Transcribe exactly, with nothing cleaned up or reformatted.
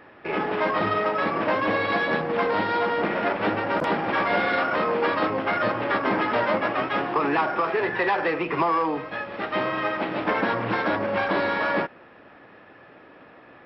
Con la actuación estelar de Vic Morrow,